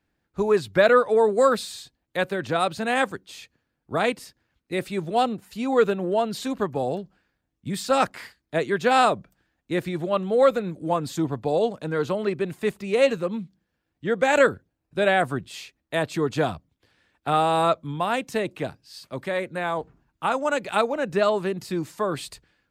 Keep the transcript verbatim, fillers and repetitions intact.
who is better or worse at their jobs than average, right? If you've won fewer than one Super Bowl, you suck at your job. If you've won more than one Super Bowl and there's only been fifty-eight of them, you're better than average at your job. Uh, my take, guys. Okay, now I want to I want to delve into first